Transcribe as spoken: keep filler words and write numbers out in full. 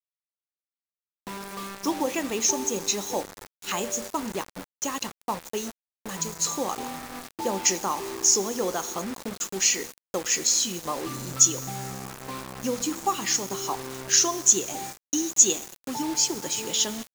如果认为双减之后孩子放养，家长放飞，那就错了。要知道，所有的横空出世都是蓄谋已久。有句话说得好，双减，一减不优秀的学生，